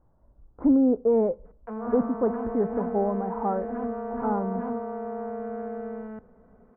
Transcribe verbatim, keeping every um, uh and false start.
to me, it it just like pierced a hole in my heart. Um,